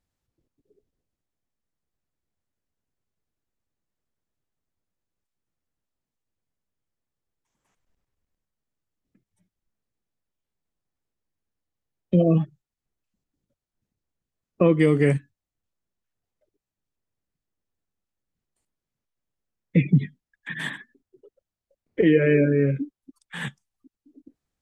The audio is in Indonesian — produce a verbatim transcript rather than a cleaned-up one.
Oh, oke oke. Iya iya iya.